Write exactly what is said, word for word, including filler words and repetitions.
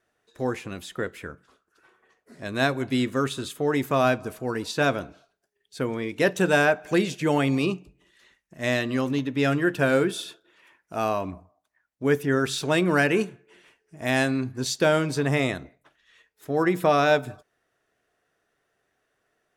portion of Scripture. And that would be verses forty-five to forty-seven. So when we get to that, please join me, and you'll need to be on your toes um, with your sling ready and the stones in hand. forty-five